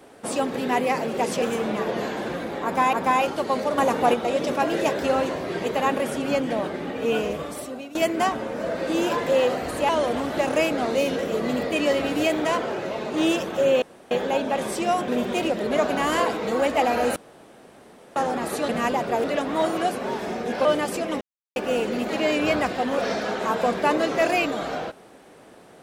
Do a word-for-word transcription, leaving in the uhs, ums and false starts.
Primaria, habitación eliminada. Acá, acá esto conforma las cuarenta y ocho familias que hoy estarán recibiendo eh, su vivienda y eh, se ha dado en un terreno del eh, Ministerio de Vivienda y eh, la inversión del Ministerio, primero que nada, de vuelta la agradecimiento a la donación a través de los módulos y con donación nos parece que el Ministerio de Vivienda está aportando el terreno